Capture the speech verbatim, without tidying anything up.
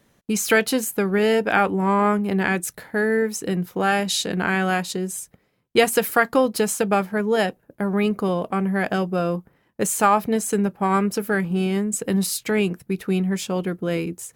He stretches the rib out long and adds curves in flesh and eyelashes. Yes, a freckle just above her lip, a wrinkle on her elbow, a softness in the palms of her hands, and a strength between her shoulder blades.